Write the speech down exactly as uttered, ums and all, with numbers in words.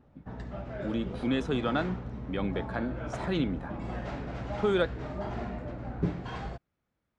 우리 군에서 일어난 명백한 살인입니다. 토요일